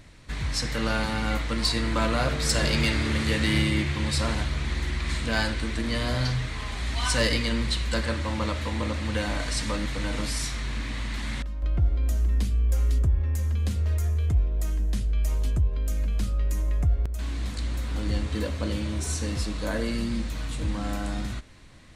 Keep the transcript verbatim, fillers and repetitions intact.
Setelah pensiun balap, saya ingin menjadi pengusaha, dan tentunya saya ingin menciptakan pembalap-pembalap muda sebagai penerus. Hal yang tidak paling saya sukai cuma